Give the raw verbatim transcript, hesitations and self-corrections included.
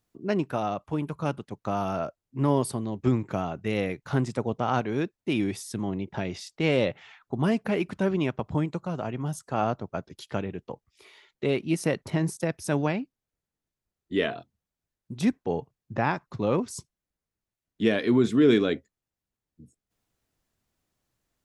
何かポイントカードとかのその文化で感じたことあるっていう質問に対して、こう毎回行くたびにやっぱポイントカードありますかとかって聞かれると。で、you said ten steps away? Yeah. じゅっ歩 that close? Yeah, it was really like